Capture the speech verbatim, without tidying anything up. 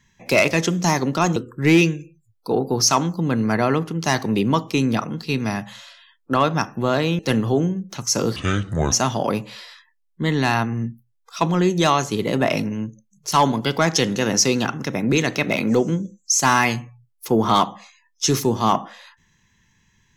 Kể cả chúng ta cũng có những riêng của cuộc sống của mình, mà đôi lúc chúng ta cũng bị mất kiên nhẫn khi mà đối mặt với tình huống thật sự của xã hội. Nên là không có lý do gì để bạn sau một cái quá trình các bạn suy ngẫm, các bạn biết là các bạn đúng, sai, phù hợp, chưa phù hợp.